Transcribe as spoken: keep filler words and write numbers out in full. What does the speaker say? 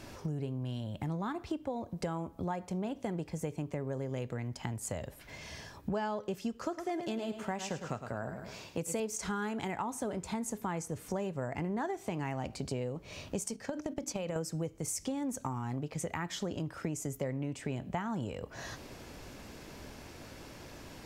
including me. And a lot of people don't like to make them because they think they're really labor intensive. Well, if you cook them in a pressure cooker, it saves time and it also intensifies the flavor. And another thing I like to do is to cook the potatoes with the skins on because it actually increases their nutrient value.